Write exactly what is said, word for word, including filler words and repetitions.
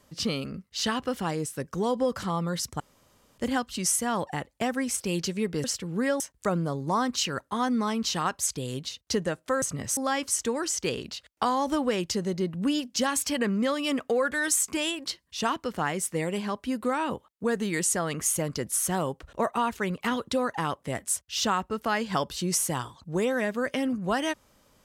Ching. Shopify is the global commerce platform that helps you sell at every stage of your business. Real from the launch your online shop stage to the firstness life store stage, all the way to the did we just hit a million orders stage. Shopify's there to help you grow. Whether you're selling scented soap or offering outdoor outfits, Shopify helps you sell wherever and whatever.